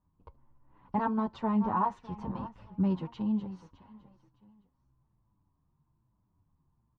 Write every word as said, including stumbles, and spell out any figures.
And I'm not trying to ask you to make major changes.